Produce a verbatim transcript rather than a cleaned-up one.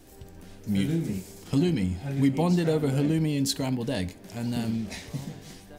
Halloumi. Halloumi. Halloumi. We bonded over halloumi and scrambled egg, and um,